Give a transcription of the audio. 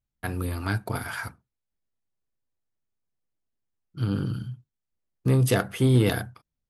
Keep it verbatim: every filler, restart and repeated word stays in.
การเมืองมากกว่าครับอืมเนื่องจากพี่อ่ะ